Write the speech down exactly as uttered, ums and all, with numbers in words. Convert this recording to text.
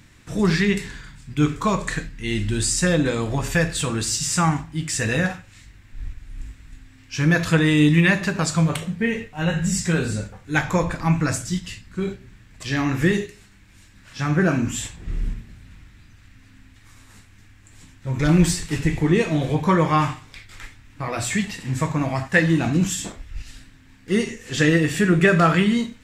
projet de coque et de selle refaite sur le six cents X L R. Je vais mettre les lunettes parce qu'on va couper à la disqueuse la coque en plastique que j'ai enlevé, j'ai enlevé la mousse. Donc la mousse était collée, on recollera par la suite une fois qu'on aura taillé la mousse. Et j'avais fait le gabarit